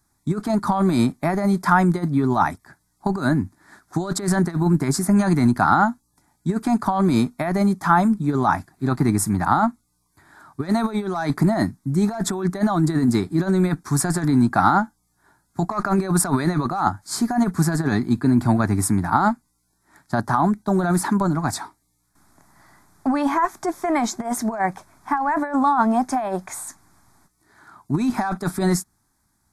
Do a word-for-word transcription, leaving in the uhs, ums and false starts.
You can call me at any time that you like. 혹은 구어체에선 대부분 대시 생략이 되니까 You can call me at any time you like. 이렇게 되겠습니다. Whenever you like는 네가 좋을 때는 언제든지 이런 의미의 부사절이니까 복합관계부사 whenever가 시간의 부사절을 이끄는 경우가 되겠습니다. 자, 다음 동그라미 삼 번으로 가죠. We have to finish this work, however long it takes. We have to finish